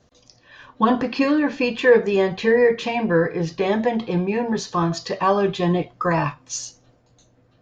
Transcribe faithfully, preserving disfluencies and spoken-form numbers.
One peculiar feature of the anterior chamber is dampened immune response to allogenic grafts.